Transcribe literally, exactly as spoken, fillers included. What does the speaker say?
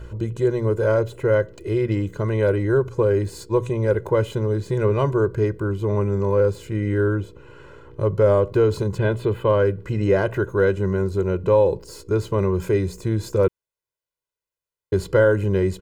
beginning with abstract eighty, coming out of your place, looking at a question we've seen a number of papers on in the last few years about dose-intensified pediatric regimens in adults. This one of a phase two study, asparaginase